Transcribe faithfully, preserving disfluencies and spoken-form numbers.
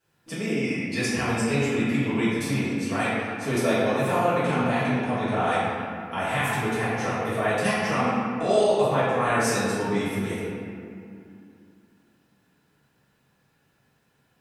To me, just how instinctually people read the tweets, right? So he's like, well, if I want to become back in the public eye, I have to attack Trump. If I attack Trump, all of my prior sins will be forgiven.